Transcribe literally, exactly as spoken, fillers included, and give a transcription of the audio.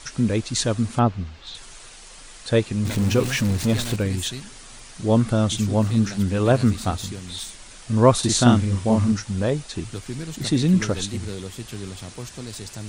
one hundred eighty-seven fathoms, taken in conjunction with yesterday's one thousand one hundred eleven fathoms, and Rossi's sand of one hundred eighty. This is interesting.